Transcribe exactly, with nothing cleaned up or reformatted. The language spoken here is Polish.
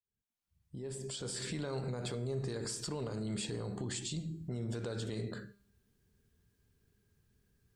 Jest przez chwilę naciągnięty jak struna, nim się ją puści, nim wyda dźwięk.